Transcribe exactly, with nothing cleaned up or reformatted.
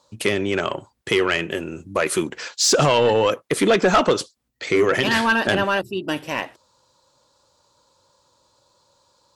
you can, you know, pay rent and buy food. So if you'd like to help us pay rent, and I want to, and, and I want to feed my cat.